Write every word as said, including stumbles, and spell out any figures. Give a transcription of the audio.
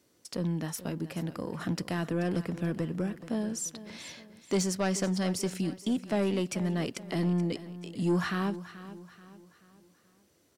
And that's why we kind of go hunter-gatherer looking for a bit of breakfast. This is why sometimes if you eat very late in the night and you have